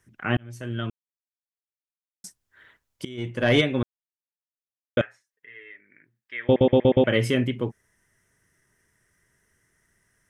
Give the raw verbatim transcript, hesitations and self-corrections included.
Ah, no me sale el nombre. Que traían como eh, que vos- parecían tipo